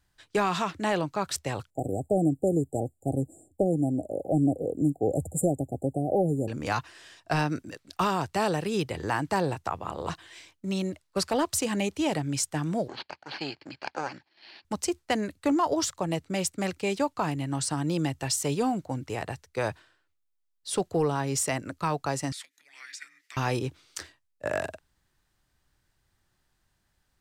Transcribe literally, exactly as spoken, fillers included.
Jaaha, näillä on kaksi telkkaria. Toinen pelitelkkari, toinen on, niin kuin, että sieltä katsotaan ohjelmia. Ähm, aa, täällä riidellään tällä tavalla. Niin, koska lapsihan ei tiedä mistään muusta kuin siitä, mitä on. Mutta sitten kyllä mä uskon, että meistä melkein jokainen osaa nimetä se jonkun, tiedätkö, sukulaisen, kaukaisen sukulaisen tai... Äh,